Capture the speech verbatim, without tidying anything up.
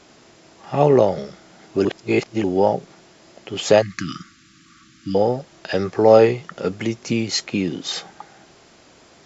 How long will it take to walk to Centre for Employability Skills?